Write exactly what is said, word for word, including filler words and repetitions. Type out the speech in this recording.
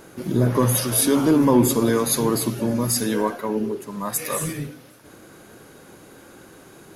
La construcción del mausoleo sobre su tumba se llevó a cabo mucho más tarde.